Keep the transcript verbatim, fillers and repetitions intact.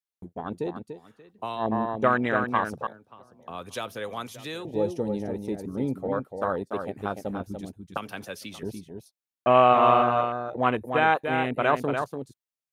wanted, um, um, darn near impossible. Uh, the jobs that I wanted to do was join the United States Marine Corps. Sorry, they can't have someone who just sometimes has seizures. Uh, wanted that, and but I also went to